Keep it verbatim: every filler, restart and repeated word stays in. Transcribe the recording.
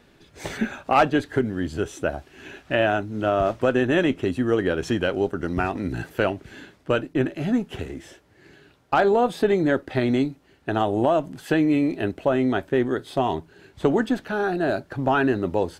I just couldn't resist that. And uh, but in any case, you really got to see that Wolverton Mountain film. But in any case, I love sitting there painting, and I love singing and playing my favorite song. So we're just kind of combining the both.